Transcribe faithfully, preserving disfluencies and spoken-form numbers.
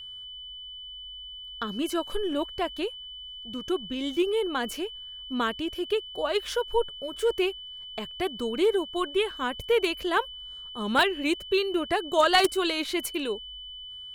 আমি যখন লোকটাকে দুটো বিল্ডিংয়ের মাঝে মাটি থেকে কয়েকশো ফুট উঁচুতে একটা দড়ির ওপর দিয়ে হাঁটতে দেখলাম, আমার হৃৎপিণ্ডটা গলায় চলে এসেছিল।